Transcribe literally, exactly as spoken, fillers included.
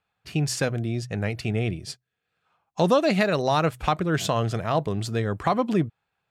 nineteen seventies, and nineteen eighties. Although they had a lot of popular songs and albums, they are probably